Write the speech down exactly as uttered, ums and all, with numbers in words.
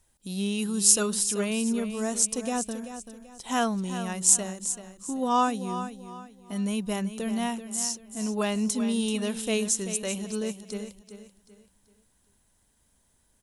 Ye who so strain your breasts together, tell me, I said, who are you? And they bent their necks, and when to me their faces they had lifted,